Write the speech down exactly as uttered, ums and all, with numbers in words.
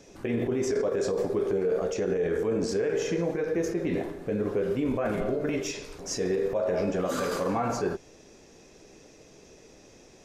Prin culise poate s-au făcut acele vânzări și nu cred că este bine, pentru că din banii publici se poate ajunge la performanță.